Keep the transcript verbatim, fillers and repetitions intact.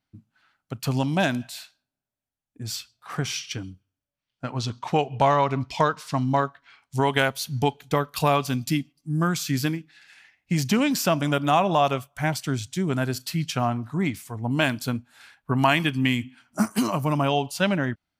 But to lament is Christian. That was a quote borrowed in part from Mark Vroegap's book, Dark Clouds and Deep Mercies. And he, he's doing something that not a lot of pastors do, and that is teach on grief or lament. And reminded me of one of my old seminary